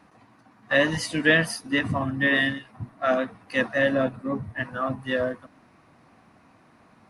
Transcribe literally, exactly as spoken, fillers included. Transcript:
As students, they founded an a cappella group, and now they are completely independent.